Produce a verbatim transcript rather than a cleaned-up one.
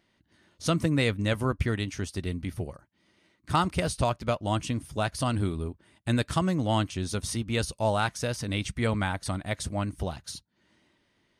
something they have never appeared interested in before. Comcast talked about launching Flex on Hulu and the coming launches of C B S All Access and H B O Max on X one Flex.